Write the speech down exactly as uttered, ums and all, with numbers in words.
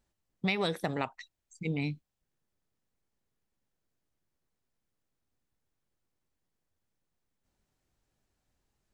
ไม่เวิร์กสำหรับใช่ไหม